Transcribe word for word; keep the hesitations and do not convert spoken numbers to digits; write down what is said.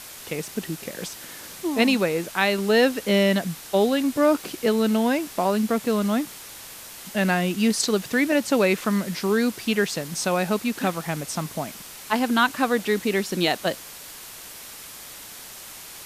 case, but who cares? Oh. Anyways, I live in Bolingbrook, Illinois, Bolingbrook, Illinois. And I used to live three minutes away from Drew Peterson. So I hope you cover him at some point. I have not covered Drew Peterson yet, but